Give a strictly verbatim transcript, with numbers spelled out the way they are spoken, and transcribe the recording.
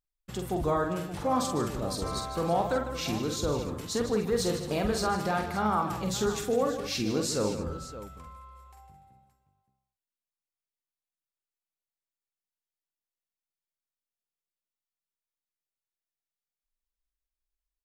Beautiful Garden crossword puzzles from author Sheila Sober. Simply visit Amazon dot com and search for Sheila Sober.